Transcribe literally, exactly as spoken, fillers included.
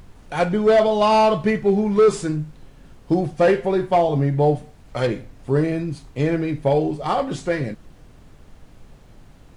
I do have a lot of people who listen, who faithfully follow me, both, hey, friends, enemy, foes. I understand.